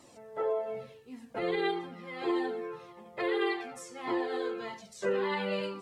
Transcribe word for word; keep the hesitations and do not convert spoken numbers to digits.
You've been